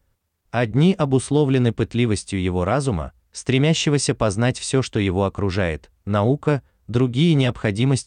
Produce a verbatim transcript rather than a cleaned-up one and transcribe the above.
Одни обусловлены пытливостью его разума, стремящегося познать все, что его окружает, наука, другие необходимостью